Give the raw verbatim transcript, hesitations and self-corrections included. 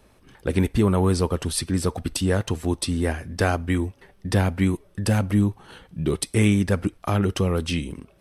Lakini pia unaweza ukatusikiliza kupitia tovuti ya double-u double-u double-u dot a w r dot org.